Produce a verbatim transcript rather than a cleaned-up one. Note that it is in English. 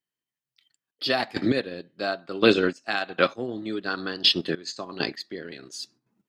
Jack admitted that the lizards added a whole new dimension to his sauna experience.